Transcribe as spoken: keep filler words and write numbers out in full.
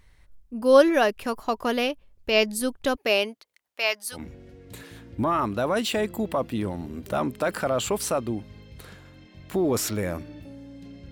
গ'লৰক্ষকসকলে পেডযুক্ত পেণ্ট, পেডযুক্ত Мам, давай чайку попьем. Там так хорошо в саду. После.